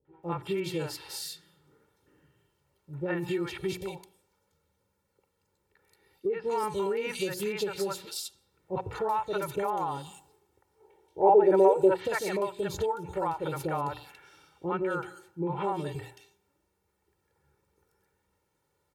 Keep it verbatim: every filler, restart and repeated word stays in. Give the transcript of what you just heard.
of Jesus than Jewish people. Islam believes that Jesus was a prophet of God, probably the, mo- the second most important prophet of God under Muhammad.